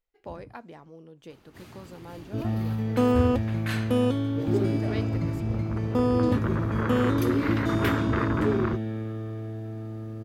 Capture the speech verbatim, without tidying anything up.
E poi abbiamo un oggetto. Che cosa mangia la Ria? Solitamente questo.